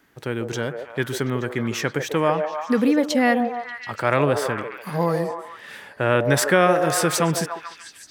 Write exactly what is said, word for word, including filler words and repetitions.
A to je dobře. Je tu se mnou taky Míša Peštová. Dobrý večer. A Karel Veselý. Ahoj. Dneska se v Sound